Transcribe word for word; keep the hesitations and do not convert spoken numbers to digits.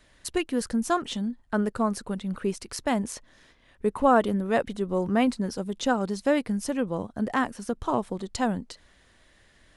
Conspicuous consumption, and the consequent increased expense required in the reputable maintenance of a child is very considerable, and acts as a powerful deterrent.